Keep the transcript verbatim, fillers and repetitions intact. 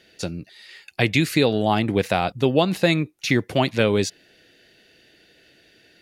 And I do feel aligned with that. The one thing to your point, though, is